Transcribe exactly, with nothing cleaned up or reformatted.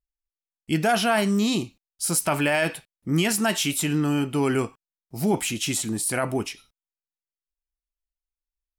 И даже они составляют незначительную долю в общей численности рабочих.